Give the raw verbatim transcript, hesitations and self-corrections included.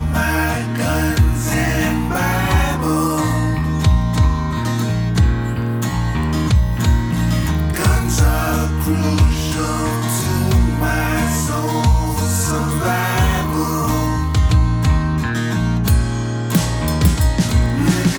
My guns and Bible. Guns are crucial to my soul's survival.